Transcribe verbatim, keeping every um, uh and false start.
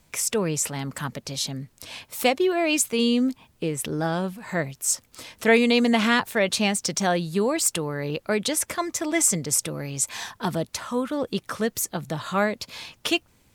Story Slam competition. February's theme is Love Hurts. Throw your name in the hat for a chance to tell your story or just come to listen to stories of a total eclipse of the heart, kicked